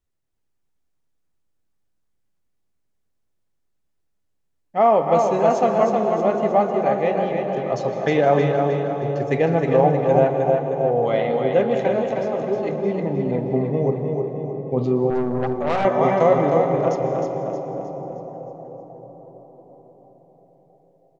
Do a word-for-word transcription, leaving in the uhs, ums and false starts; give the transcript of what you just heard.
اه بس للأسف برضه دلوقتي بعض الأغاني بتبقى سطحية أوي، وبتتجنب العمق ده، و- وده بيخليها تخسر جزء كبير من الجمهور، والمحتوى المحتوى بيروح للأسف.